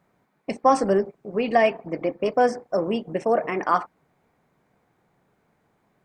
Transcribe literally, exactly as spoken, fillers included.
If possible, we'd like the papers a week before and after.